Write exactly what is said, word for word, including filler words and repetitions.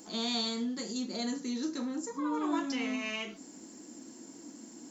And Eve Anastasia's coming. So I want to watch it.